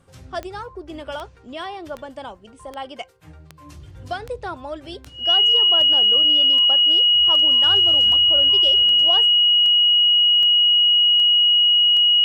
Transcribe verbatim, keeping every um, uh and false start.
ಹದಿನಾಲ್ಕು ದಿನಗಳ ನ್ಯಾಯಾಂಗ ಬಂಧನ ವಿಧಿಸಲಾಗಿದೆ. ಬಂಧಿತ ಮೌಲ್ವಿ ಗಾಜಿಯಾಬಾದ್ನ ಲೋನಿಯಲ್ಲಿ ಪತ್ನಿ ಹಾಗೂ ನಾಲ್ವರು ಮಕ್ಕಳೊಂದಿಗೆ ವಾಸ